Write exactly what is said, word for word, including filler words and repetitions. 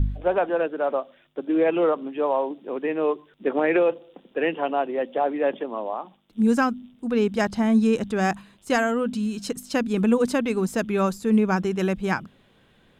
ဘက်ကပြောလဲဆိုတော့ဘယ်သူရဲ့လို့တော့မပြောပါဘူးဟိုတင်းတို့ဒီကွန်ရီတို့သတင်းဌာနတွေကကြားပြီးသားဖြစ်မှာပါမျိုးစောင့်ဥပဒေပြဋ္ဌာန်းရေးအတွက်ဆရာတော်တို့ဒီအချက်ပြင်ဘလို့အချက်တွေကိုဆက်ပြီးတော့ဆွေးနွေးပါသေးတယ်လေဖေ